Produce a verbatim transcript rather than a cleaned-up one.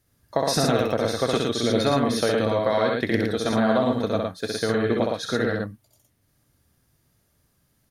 Kaks nädalat pärast kasutusele saamist sai ta aga ettekirjutuse maja lammutada, sest see oli lubatust kõrgem.